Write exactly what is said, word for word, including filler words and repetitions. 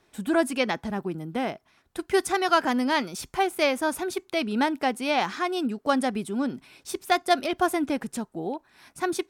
두드러지게 나타나고 있는데 투표 참여가 가능한 십팔 세에서 삼십 대 미만까지의 한인 유권자 비중은 십사 점 일 퍼센트에 그쳤고 삼십